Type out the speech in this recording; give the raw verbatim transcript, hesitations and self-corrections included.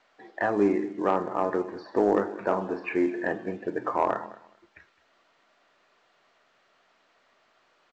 Ellie ran out of the store, down the street, and into the car.